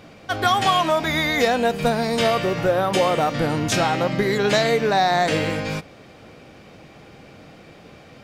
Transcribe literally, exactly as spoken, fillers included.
I don't wanna be anything other than what I've been trying to be lately.